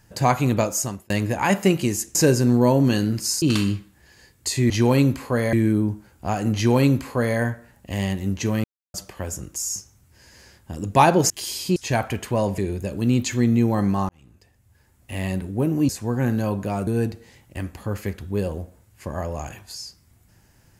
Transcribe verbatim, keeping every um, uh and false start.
talking about something that I think is, it says in Romans, to enjoying prayer, to uh, enjoying prayer and enjoying God's presence. Uh, the Bible says, chapter twelve, that we need to renew our mind. And when we, we're going to know God's good and perfect will for our lives.